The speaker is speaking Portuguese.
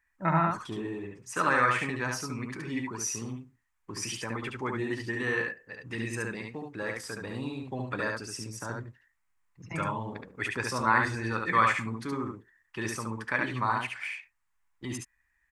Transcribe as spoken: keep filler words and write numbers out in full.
Aham. Porque, sei lá, eu acho o universo muito rico, assim. O sistema de poderes dele é- é- deles é bem complexo, é bem completo, assim, sabe? Sim. Então, os personagens eu eu acho muito que eles são muito carismáticos.